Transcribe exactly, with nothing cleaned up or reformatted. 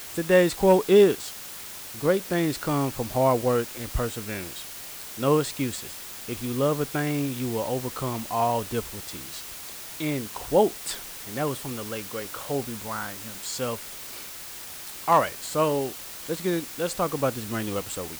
Today's quote is, great things come from hard work and perseverance. No excuses. If you love a thing, you will overcome all difficulties. End quote. And that was from the late great Kobe Bryant himself. Alright, so let's get let's talk about this brand new episode we